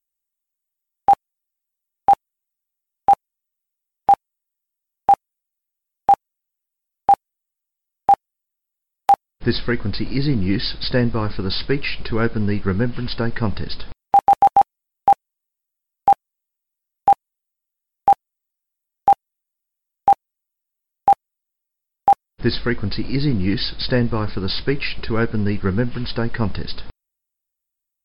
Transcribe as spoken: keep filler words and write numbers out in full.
This frequency is in use. Stand by for the speech to open the Remembrance Day contest. This frequency is in use. Stand by for the speech to open the Remembrance Day contest.